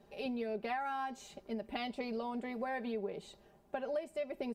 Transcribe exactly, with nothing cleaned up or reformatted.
in your garage, in the pantry, laundry, wherever you wish. But at least everything's